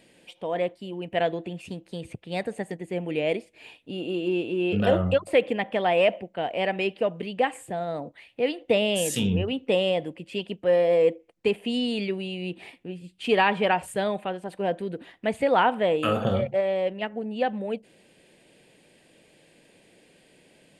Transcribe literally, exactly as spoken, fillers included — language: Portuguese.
História que o imperador tem sim quinhentas e sessenta e seis mulheres e, e- e- e eu, eu Não. sei que naquela época era meio que obrigação. Eu entendo, eu Sim. entendo que tinha que eh, ter filho e, e tirar a geração, fazer essas coisas tudo. Mas sei lá, velho, Aham. me agonia muito